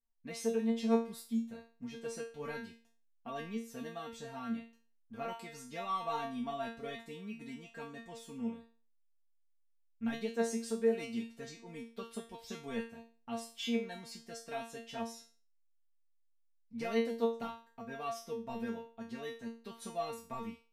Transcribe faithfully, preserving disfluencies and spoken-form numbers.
Než se do něčeho pustíte, můžete se poradit, ale nic se nemá přehánět. Dva roky vzdělávání malé projekty nikdy nikam neposunuly. Najděte si k sobě lidi, kteří umí to, co potřebujete a s čím nemusíte ztrácet čas. Dělejte to tak, aby vás to bavilo a dělejte to, co vás baví.